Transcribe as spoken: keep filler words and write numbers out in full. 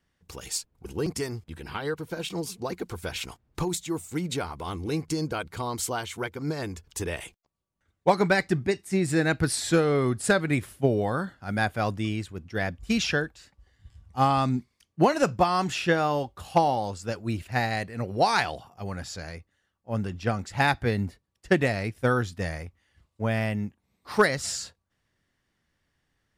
place. With LinkedIn, you can hire professionals like a professional. Post your free job on linkedin.com slash recommend today. Welcome back to Bit Season episode seventy-four. I'm F L Ds with Drab T-shirt. Um, one of the bombshell calls that we've had in a while, I want to say, on the Junks happened today, Thursday, when Chris